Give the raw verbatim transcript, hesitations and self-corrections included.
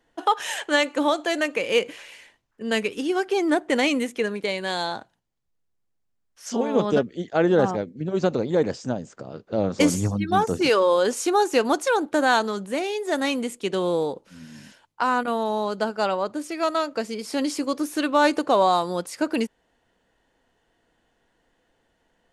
なんか本当になんか、え、なんか言い訳になってないんですけど、みたいな。そう、そういうのって、だいあれじゃないですか、みのりさんとかイライラしないんですか？あの、え、その日本します人として。よ。しますよ。もちろん、ただ、あの、全員じゃないんですけど、うん。あの、だから私がなんかし一緒に仕事する場合とかは、もう近くに